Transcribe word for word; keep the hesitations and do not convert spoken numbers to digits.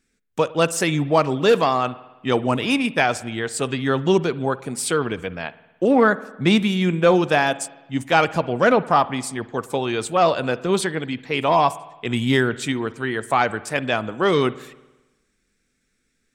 But let's say you want to live on, you know, one hundred eighty thousand dollars a year so that you're a little bit more conservative in that. Or maybe you know that you've got a couple rental properties in your portfolio as well, and that those are going to be paid off in a year or two or three or five or ten down the road.